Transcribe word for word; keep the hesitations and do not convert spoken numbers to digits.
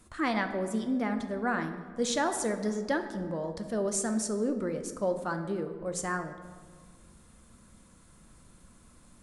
Pineapples eaten down to the rind, the shell served as a dunking bowl to fill with some salubrious cold fondue or salad.